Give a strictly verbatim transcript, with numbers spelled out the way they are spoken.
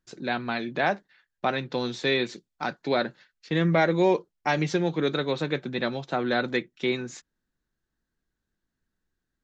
la maldad para entonces actuar. Sin embargo, a mí se me ocurrió otra cosa que tendríamos que hablar de qué